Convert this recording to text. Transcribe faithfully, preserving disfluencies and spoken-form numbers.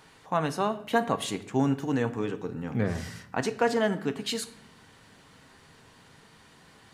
포함해서 피안타 없이 좋은 투구 내용 보여줬거든요. 네. 아직까지는 그 택시